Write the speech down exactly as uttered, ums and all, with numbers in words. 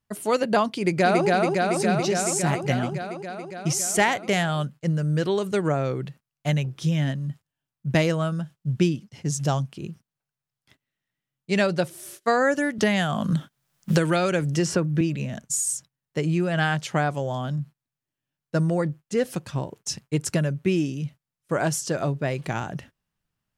for the donkey to go. To go, to go, so he just sat down. He sat down in the middle of the road, and again, Balaam beat his donkey. You know, the further down the road of disobedience that you and I travel on, the more difficult it's going to be for us to obey God.